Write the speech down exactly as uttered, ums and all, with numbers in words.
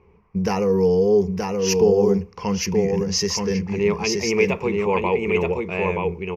that are all that are scoring, contributing, assisting. And you, and you made that point before about you made that point before about you know